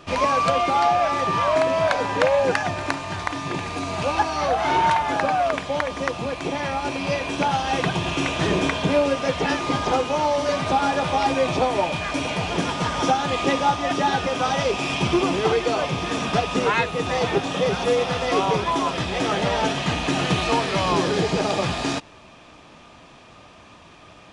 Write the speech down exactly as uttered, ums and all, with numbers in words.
Forces with care on the inside, use the tactics to roll inside a five-inch hole. Sonic, take off your jacket, buddy. Here we go. Let's see if we can make history in the making. Hang on, hang on. Here we go.